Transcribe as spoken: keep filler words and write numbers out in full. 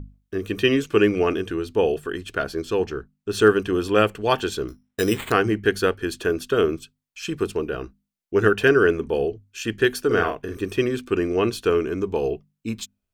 and continues putting one into his bowl for each passing soldier. The servant to his left watches him, and each time he picks up his ten stones, she puts one down. When her ten are in the bowl, she picks them out and continues putting one stone in the bowl each